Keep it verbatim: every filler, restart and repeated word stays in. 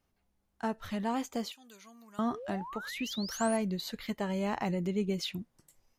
Après l'arrestation de Jean Moulin, elle poursuit son travail de secrétariat à la délégation.